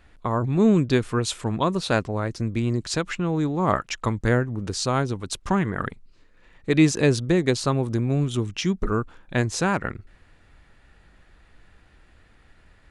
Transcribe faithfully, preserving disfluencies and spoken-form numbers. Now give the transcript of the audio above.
Our moon differs from other satellites in being exceptionally large compared with the size of its primary. It is as big as some of the moons of Jupiter and Saturn.